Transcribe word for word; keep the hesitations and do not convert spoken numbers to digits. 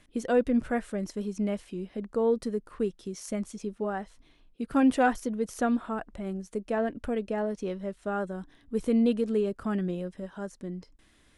His open preference for his nephew had galled to the quick his sensitive wife, who contrasted with some heart-pangs the gallant prodigality of her father with the niggardly economy of her husband.